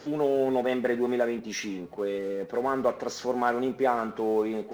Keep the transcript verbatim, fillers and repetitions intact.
primo novembre duemilaventicinque, provando a trasformare un impianto in,